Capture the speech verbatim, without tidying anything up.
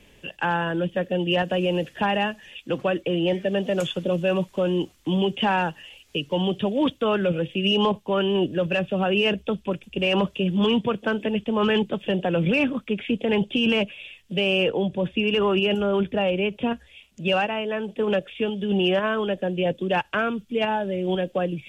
a nuestra candidata Janet Jara, lo cual evidentemente nosotros vemos con mucha eh, con mucho gusto, los recibimos con los brazos abiertos porque creemos que es muy importante en este momento frente a los riesgos que existen en Chile de un posible gobierno de ultraderecha, llevar adelante una acción de unidad, una candidatura amplia de una coalición